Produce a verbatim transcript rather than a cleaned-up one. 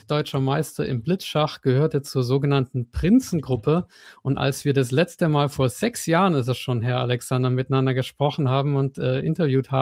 deutscher Meister im Blitzschach, gehörte zur sogenannten Prinzengruppe. Und als wir das letzte Mal vor sechs Jahren, ist es schon her, Alexander, miteinander gesprochen haben und äh, interviewt haben,